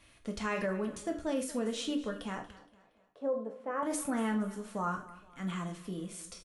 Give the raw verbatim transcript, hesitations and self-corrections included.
The tiger went to the place where the sheep were kept, killed the fattest lamb of the flock, and had a feast.